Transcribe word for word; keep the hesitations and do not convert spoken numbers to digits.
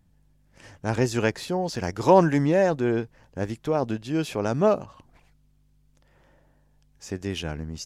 La résurrection, c'est la grande lumière de la victoire de Dieu sur la mort. C'est déjà le mystère.